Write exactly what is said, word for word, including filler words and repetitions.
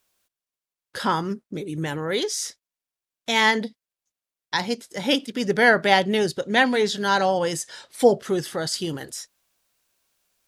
come maybe memories. And I hate, I hate to be the bearer of bad news, but memories are not always foolproof for us humans.